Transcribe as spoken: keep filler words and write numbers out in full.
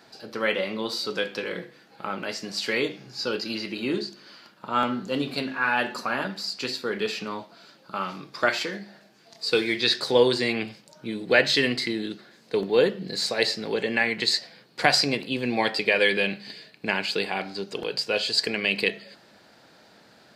at the right angles so that they're um, nice and straight, so it's easy to use. Um, then you can add clamps just for additional um, pressure. So you're just closing, you wedged it into the wood, the slice in the wood, and now you're just pressing it even more together than naturally happens with the wood. So that's just going to make it